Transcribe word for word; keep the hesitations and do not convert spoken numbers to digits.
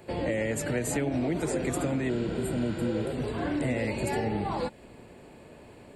É, esclareceu muito essa questão de, é, questão